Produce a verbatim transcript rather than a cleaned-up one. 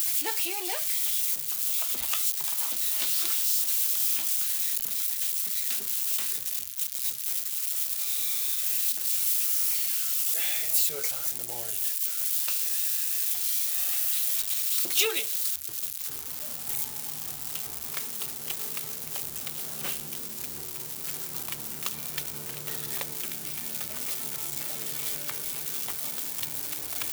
Look here, look. It's two o'clock in the morning. Julie!